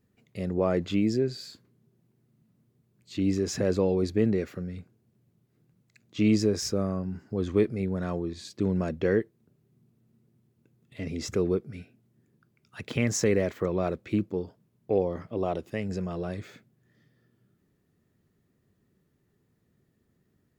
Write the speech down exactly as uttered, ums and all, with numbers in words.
And why Jesus? Jesus has always been there for me. Jesus um, was with me when I was doing my dirt, and he's still with me. I can't say that for a lot of people or a lot of things in my life.